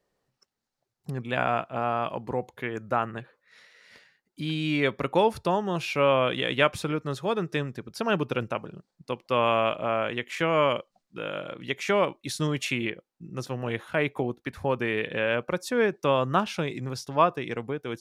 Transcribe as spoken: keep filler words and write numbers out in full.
для е, обробки даних. І прикол в тому, що я, я абсолютно згоден тим, типу, це має бути рентабельно. Тобто, е, якщо, е, якщо існуючі, назвемо їх, хай-код підходи е, працюють, то нащо інвестувати і робити